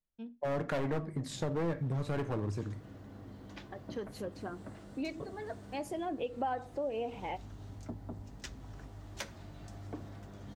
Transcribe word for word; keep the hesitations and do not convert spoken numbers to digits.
और kind of Insta पे बहुत सारे फॉलोअर्स हैं इनके। अच्छा अच्छा अच्छा, ये तो मतलब ऐसे ना, एक बात तो ये है